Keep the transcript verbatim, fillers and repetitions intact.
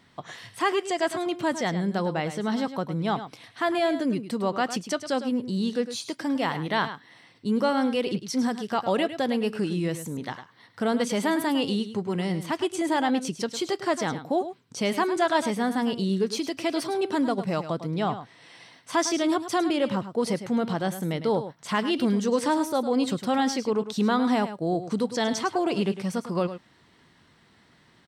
사기죄가 성립하지 않는다고 말씀을 하셨거든요. 한혜연 등 유튜버가 직접적인 이익을 취득한 게 아니라 인과관계를 입증하기가 어렵다는 게 그 이유였습니다. 그런데 재산상의 이익 부분은 사기친 사람이 직접 취득하지 않고 제삼자가 재산상의 이익을 취득해도 성립한다고 배웠거든요. 사실은 협찬비를 받고 제품을 받았음에도 자기 돈 주고 사서 써보니 좋더란 식으로 기망하였고 구독자는 착오를 일으켜서 그걸